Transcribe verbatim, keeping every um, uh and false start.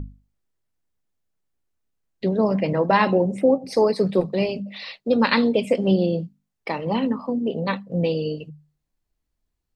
Đúng rồi, phải nấu ba bốn phút sôi sùng sục lên. Nhưng mà ăn cái sợi mì cảm giác nó không bị nặng nề.